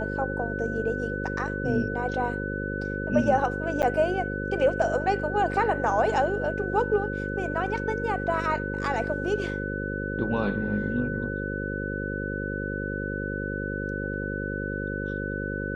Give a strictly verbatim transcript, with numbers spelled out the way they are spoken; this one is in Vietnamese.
không còn từ gì để diễn tả về Ừm. Naira. Bây giờ Ừm. học bây giờ cái cái biểu tượng đấy cũng là khá là nổi ở ở Trung Quốc luôn. Bây giờ nói nhắc đến Naira ai, ai lại không biết. Đúng rồi, đúng rồi, đúng rồi, đúng rồi.